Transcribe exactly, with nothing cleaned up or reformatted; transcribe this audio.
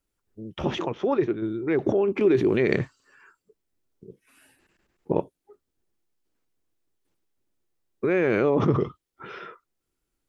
確かにそうですよね。困窮ですよね。あ、ねえ、